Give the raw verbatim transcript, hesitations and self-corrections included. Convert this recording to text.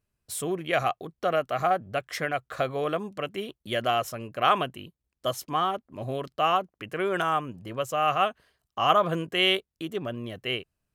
सूर्यः उत्तरतः दक्षिणखगोलं प्रति यदा सङ्क्रामति तस्मात् मुहूर्तात् पितॄणां दिवसाः आरभन्ते इति मन्यते।